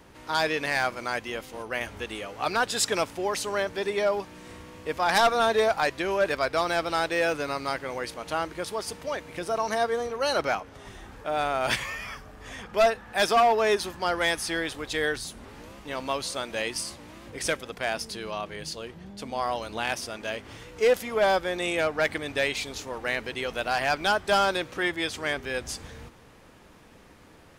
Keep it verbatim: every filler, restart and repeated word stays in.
I didn't have an idea for a rant video. I'm not just going to force a rant video. If I have an idea, I do it. If I don't have an idea, then I'm not going to waste my time, because what's the point? Because I don't have anything to rant about. Uh, but as always with my rant series, which airs, you know, most Sundays, except for the past two, obviously, tomorrow and last Sunday. If you have any uh, recommendations for a rant video that I have not done in previous rant vids,